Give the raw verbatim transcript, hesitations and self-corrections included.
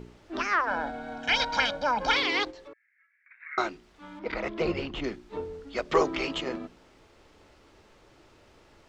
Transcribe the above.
No, I can't do that. Come on, you got a date, ain't you? You're broke, ain't you?